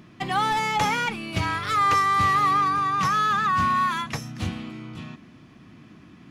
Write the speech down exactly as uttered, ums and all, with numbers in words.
No debería.